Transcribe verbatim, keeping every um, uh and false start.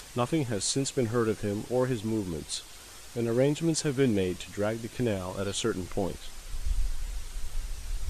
Nothing has since been heard of him or his movements, and arrangements have been made to drag the canal at a certain point.